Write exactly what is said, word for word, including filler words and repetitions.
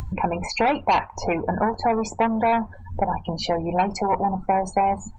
I'm coming straight back to an autoresponder, but I can show you later what one of those says.